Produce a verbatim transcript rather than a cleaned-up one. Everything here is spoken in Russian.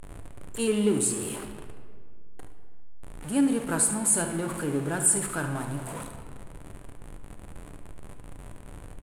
Иллюзии. Генри проснулся от легкой вибрации в кармане куртки.